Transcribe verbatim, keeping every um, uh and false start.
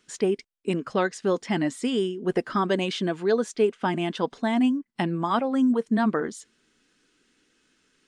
estate in Clarksville, Tennessee, with a combination of real estate financial planning and modeling with numbers.